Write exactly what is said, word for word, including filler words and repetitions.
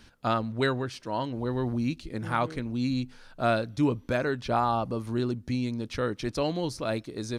um, where we're strong, where we're weak, and mm-hmm. how can we uh, do a better job of really being the church. It's almost like as if